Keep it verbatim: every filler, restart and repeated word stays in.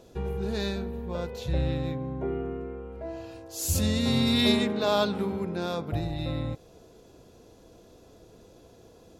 Si la luna brilla